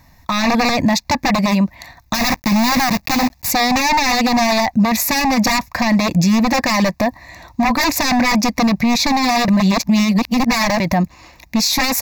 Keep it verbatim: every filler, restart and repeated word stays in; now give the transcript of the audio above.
ആളുകളെ നഷ്ടപ്പെടുകയും അവർ പിന്നീട് ഒരിക്കലും സേനാനായകനായ മിർസ നജാഫ് ഖാന്റെ ജീവിതകാലത്ത് മുഗൾ സാമ്രാജ്യത്തിന് ഭീഷണിയായി വിധം വിശ്വാസ